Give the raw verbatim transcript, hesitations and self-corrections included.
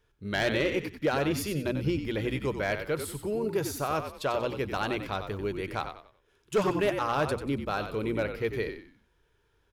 میں نے ایک پیاری سی ننھی گلہری کو بیٹھ کر سکون کے ساتھ چاول کے دانے کھاتے ہوئے دیکھا جو ہم نے آج اپنی بالکونی میں رکھے تھے۔